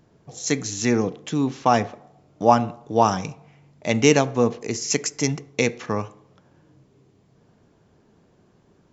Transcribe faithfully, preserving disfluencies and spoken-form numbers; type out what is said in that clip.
six zero two five one Y and date of birth is sixteenth April